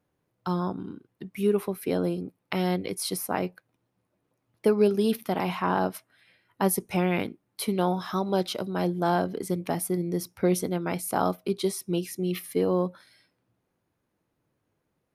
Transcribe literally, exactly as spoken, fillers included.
um, beautiful feeling. And it's just like the relief that I have as a parent to know how much of my love is invested in this person and myself. It just makes me feel